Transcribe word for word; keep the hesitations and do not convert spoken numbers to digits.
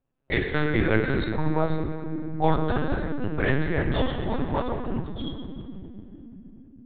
Esta diversación más importante, diferencia, no son cuatro puntos.